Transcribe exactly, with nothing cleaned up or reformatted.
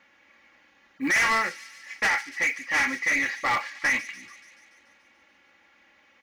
Never stop to take the time to tell your spouse thank you.